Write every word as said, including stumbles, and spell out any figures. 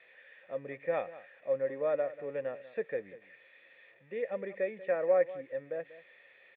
ئەمریکا ئەو نەریواله ټولنه څه کوي؟ دې امریکایي چارواکي ام بي اس